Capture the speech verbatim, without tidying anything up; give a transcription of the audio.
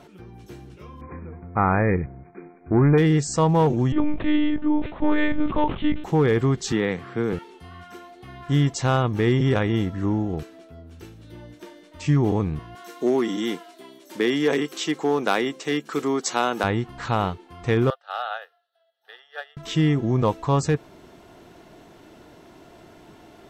알 올레이 서머 우용테이루 코에르 거기 코에루 지에흐 이자 메이아이 루 듀온 오이 메이아이 키고 나이 테이크루 자 나이카 델러 다알 메이아이 키 우너컷 셋